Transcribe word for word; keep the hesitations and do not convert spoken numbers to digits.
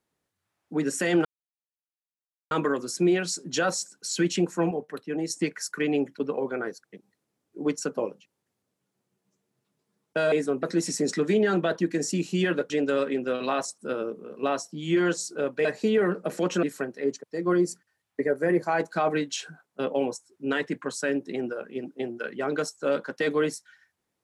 with the same number of the smears, just switching from opportunistic screening to the organized screening with cytology. Uh, is on, at least it's in Slovenian, but you can see here that in the in the last uh, last years, uh, here, unfortunately, different age categories. We have very high coverage, uh, almost ninety percent in the in in the youngest uh, categories,